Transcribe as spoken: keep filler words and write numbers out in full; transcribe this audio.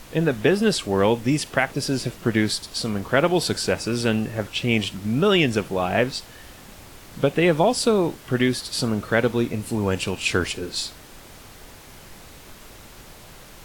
In the business world, these practices have produced some incredible successes and have changed millions of lives, but they have also produced some incredibly influential churches.